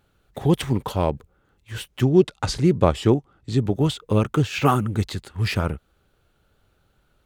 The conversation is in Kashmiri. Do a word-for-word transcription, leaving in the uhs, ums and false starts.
کھوژوُن خواب یُس تیوٗت اصلی باسیوو زِ بہٕ گوس عٲرقہٕ شران گٔژھِتھ ہُشار۔